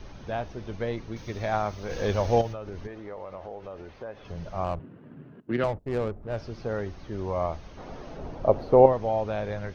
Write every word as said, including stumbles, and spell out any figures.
that's a debate we could have in a whole nother video and a whole nother session. Um, we don't feel it's necessary to uh, absorb all that energy.